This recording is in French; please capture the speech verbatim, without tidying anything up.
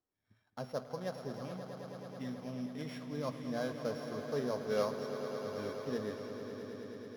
À sa première saison, ils vont échouer en finale face aux Thunderbirds de Philadelphie.